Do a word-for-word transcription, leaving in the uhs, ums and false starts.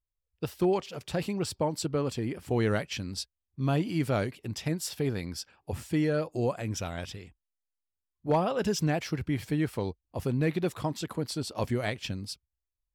The thought of taking responsibility for your actions may evoke intense feelings of fear or anxiety. While it is natural to be fearful of the negative consequences of your actions,